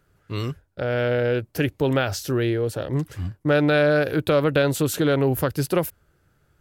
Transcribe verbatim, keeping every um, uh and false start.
Mm. Eh, triple mastery och så här. Mm. Mm. Men eh, utöver den så skulle jag nog faktiskt dra